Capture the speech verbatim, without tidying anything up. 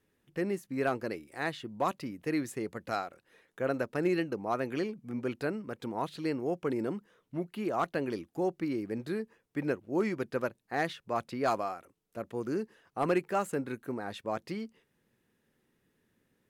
Tennis வீராங்கனை ash party தெரிவு செய்யப்பட்டார். கடந்த பனிரெண்டு மாதங்களில் விம்பிள்டன் மற்றும் ஆஸ்திரேலியன் ஓபன் எனும் முக்கிய ஆட்டங்களில் கோப்பையை வென்று பின்னர் ஓய்வு பெற்றவர் ஆஷ் பார்ட்டி ஆவார். தற்போது அமெரிக்கா சென்றிருக்கும் ஆஷ் பார்ட்டி